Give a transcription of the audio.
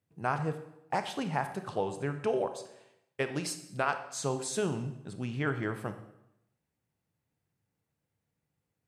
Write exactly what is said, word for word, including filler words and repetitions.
not have actually have to close their doors, at least not so soon as we hear here from